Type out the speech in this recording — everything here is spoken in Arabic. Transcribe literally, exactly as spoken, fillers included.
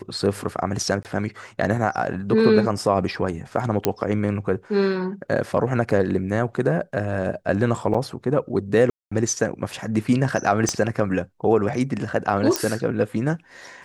صفر في اعمال السنه، تفهمي؟ يعني احنا الدكتور ده كان امم. صعب شويه، فاحنا متوقعين منه كده. امم. آه، فروحنا كلمناه وكده، آه، قال لنا خلاص وكده، واداله اعمال السنه. ما فيش حد فينا خد اعمال السنه كامله، هو الوحيد اللي خد اعمال السنه اوف. كامله فينا.